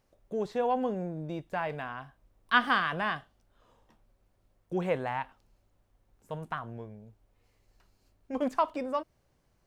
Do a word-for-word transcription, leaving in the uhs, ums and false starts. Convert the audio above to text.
กูเชื่อว่ามึงดีใจนะอาหารน่ะกูเห็นแล้วส้มตำมึงมึงชอบกินส้ม